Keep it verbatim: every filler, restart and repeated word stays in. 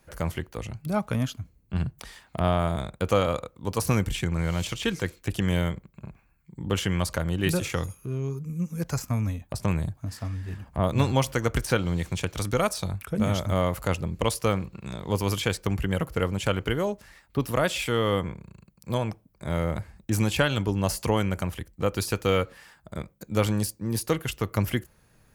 Это конфликт тоже? Да, конечно. Угу. А, это вот основные причины, наверное, очертили так, такими большими мазками, или есть да, еще? Это основные. Основные. На самом деле. А, ну, да. Может, тогда прицельно в них начать разбираться. Конечно. Да, в каждом. Просто вот возвращаясь к тому примеру, который я вначале привел, тут врач, ну, он э, изначально был настроен на конфликт. Да? То есть это даже не, не столько, что конфликт